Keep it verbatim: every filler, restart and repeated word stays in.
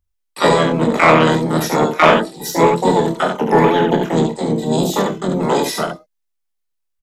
Kalamakaran National Park is located at the border between Indonesia and Malaysia.